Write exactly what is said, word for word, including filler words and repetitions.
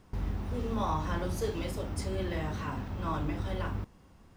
คุณหมอคะรู้สึกไม่สดชื่นเลยค่ะนอนไม่ค่อยหลับ